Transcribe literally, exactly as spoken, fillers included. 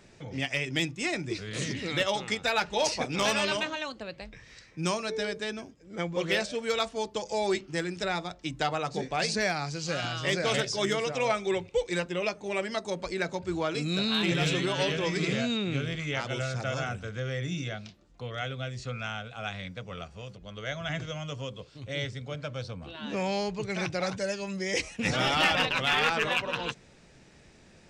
¿Me entiende? Sí. De, o quita la copa. No, Pero no, no. mejor le un T V T. No, no es T V T, no. no porque, porque ella subió la foto hoy de la entrada y estaba la copa sí, ahí. Se hace, se hace. Entonces se hace, cogió el otro sabe. ángulo ¡pum! Y la tiró la, con la misma copa y la copa igualita. Mm, y la subió yo, otro yo diría, día. Yo diría que los restaurantes deberían cobrarle un adicional a la gente por la foto. Cuando vean a una gente tomando fotos, eh, cincuenta pesos más. Claro. No, porque el restaurante le conviene. Claro, claro.